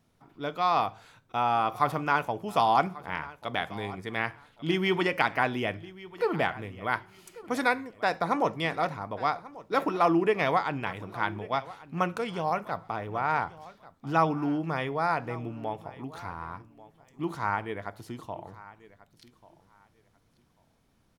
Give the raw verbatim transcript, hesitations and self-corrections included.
แล้วก็ความชำนาญของผู้สอนอ่าก็แบบหนึ่งใช่ไหมรีวิวบรรยากาศการเรียนก็เป็นแบบหนึ่งใช่ป่ะเพราะฉะนั้นแต่แต่ทั้งหมดเนี่ยเราถามบอกว่าแล้วคุณเรารู้ได้ไงว่าอันไหนสำคัญบอกว่ามันก็ย้อนกลับไปว่าเรารู้ไหมว่าในมุมมองของลูกค้าลูกค้าเนี่ยนะครับจะซื้อของ